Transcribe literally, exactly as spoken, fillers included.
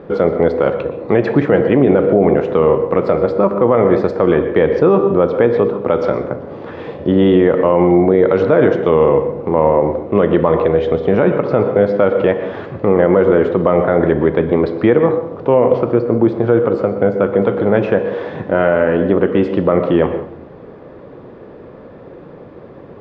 процентные ставки. На текущий момент времени напомню, что процентная ставка в Англии составляет пять целых двадцать пять сотых процента. И э, мы ожидали, что э, многие банки начнут снижать процентные ставки. Мы ожидали, что Банк Англии будет одним из первых, кто, соответственно, будет снижать процентные ставки. Но так или иначе, э, европейские банки